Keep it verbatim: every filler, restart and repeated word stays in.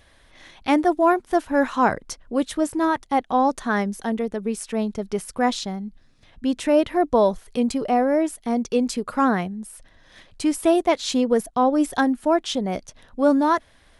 And the warmth of her heart, which was not at all times under the restraint of discretion, betrayed her both into errors and into crimes. To say that she was always unfortunate will not